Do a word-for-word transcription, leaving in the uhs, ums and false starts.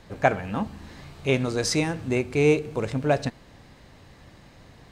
Carmen, ¿no? Eh, nos decían de que, por ejemplo, la